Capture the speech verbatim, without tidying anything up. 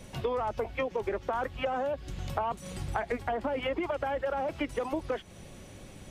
दो आतंकियों को गिरफ्तार किया है। ऐसा ये भी बताया जा रहा है कि जम्मू कश्मीर